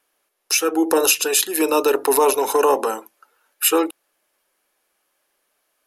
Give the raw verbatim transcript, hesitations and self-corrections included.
"Przebył pan szczęśliwie nader poważną chorobę, wszelkie